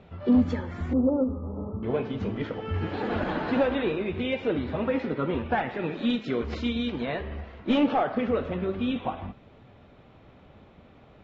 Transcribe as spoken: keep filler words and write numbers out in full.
一九四六。有问题请举手。计算机领域第一次里程碑式的革命诞生于一九七一年，英特尔推出了全球第一款